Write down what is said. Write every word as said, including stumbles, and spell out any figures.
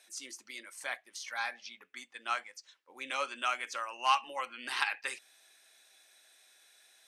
It seems to be an effective strategy to beat the Nuggets, but we know the Nuggets are a lot more than that. They